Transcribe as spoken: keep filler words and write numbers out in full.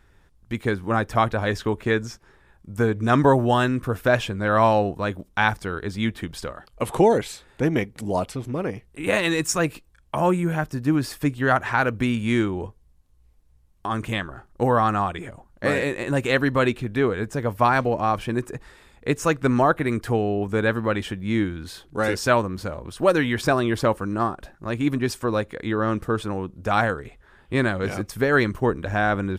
because when I talk to high school kids, the number one profession they're all like after is YouTube star. Of course. They make lots of money. Yeah, and it's like all you have to do is figure out how to be you on camera or on audio. Right. And, and like everybody could do it. It's like a viable option. It's it's like the marketing tool that everybody should use right. to sell themselves, whether you're selling yourself or not. Like even just for like your own personal diary. You know, it's yeah. it's very important to have and to